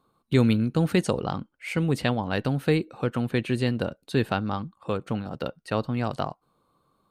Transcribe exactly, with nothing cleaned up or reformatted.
又名东非走廊，是目前往来东非和中非之间的最繁忙和重要的交通要道。